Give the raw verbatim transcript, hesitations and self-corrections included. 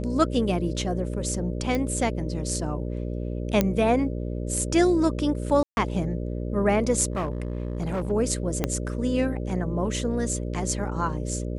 looking at each other for some ten seconds or so, and then, still looking full at him, Miranda spoke, and her voice was as clear and emotionless as her eyes.